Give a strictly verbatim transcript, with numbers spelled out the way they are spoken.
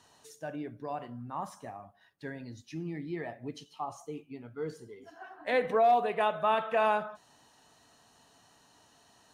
study abroad in Moscow during his junior year at Wichita State University. Hey, bro, they got vodka.